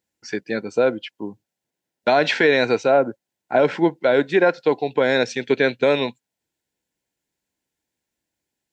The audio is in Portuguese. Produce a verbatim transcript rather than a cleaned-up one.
setenta, sabe? Tipo, dá uma diferença, sabe? Aí eu fico, aí eu direto tô acompanhando, assim, tô tentando